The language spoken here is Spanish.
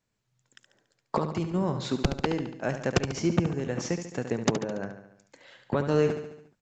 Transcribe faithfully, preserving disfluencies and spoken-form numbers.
Continuó su papel hasta principios de la sexta temporada, cuando dejó